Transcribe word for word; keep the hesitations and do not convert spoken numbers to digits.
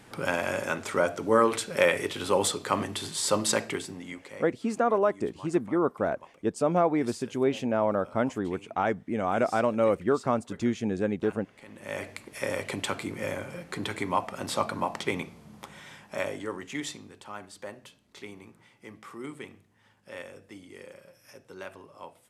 uh, and throughout the world. Uh, it has also come into some sectors in the U K. Right, he's not elected. He's a bureaucrat. Yet somehow we have a situation now in our country, which I, you know, I don't, I don't know if your constitution is any different. Uh, uh, Kentucky, uh, Kentucky mop and soccer mop cleaning. Uh, you're reducing the time spent cleaning, improving uh, the uh, the level of